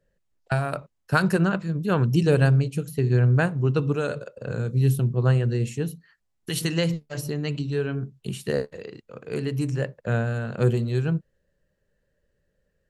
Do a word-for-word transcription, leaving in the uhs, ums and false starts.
Aa, kanka ne yapıyorum biliyor musun? Dil öğrenmeyi çok seviyorum ben. Burada bura e, biliyorsun Polonya'da yaşıyoruz. İşte Leh derslerine gidiyorum. İşte e, öyle dil de, e, öğreniyorum.